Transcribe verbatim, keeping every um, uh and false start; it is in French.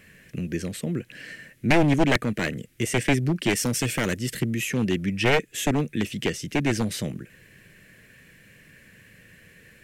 donc des ensembles, mais au niveau de la campagne. Et c'est Facebook qui est censé faire la distribution des budgets selon l'efficacité des ensembles.